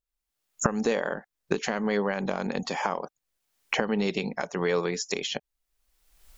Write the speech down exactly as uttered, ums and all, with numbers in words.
From there, the tramway ran down into Howth, terminating at the railway station.